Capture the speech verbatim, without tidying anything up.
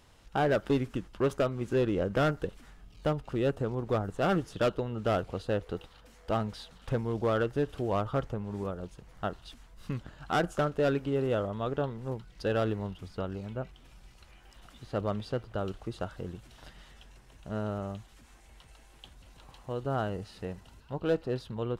არა პირიქით პროსტა მიზერია დანტე და მქვია თემურ გვარაძე არ ვიცი რატომ უნდა დაარქვა საერთოდ ტანკს თემურ გვარაძე თუ არ ხარ თემურ გვარაძე არ ვიცი არც დანტე ალიგიერი არა მაგრამ ნუ წერალი მომწონს ძალიან და შესაბამისად დავირქვი სახელი აა ხო და ესე მოკლედ ეს